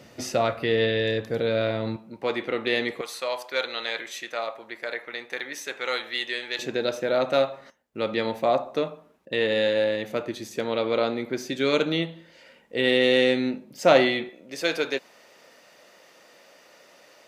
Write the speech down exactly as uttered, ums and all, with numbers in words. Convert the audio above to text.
Mi sa che per un po' di problemi col software non è riuscita a pubblicare quelle interviste, però il video invece della serata lo abbiamo fatto e infatti ci stiamo lavorando in questi giorni. E sai, di solito